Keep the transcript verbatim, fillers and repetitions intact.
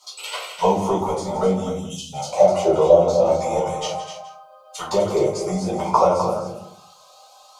Low-frequency radio usage is captured alongside the image. For decades, these have been classified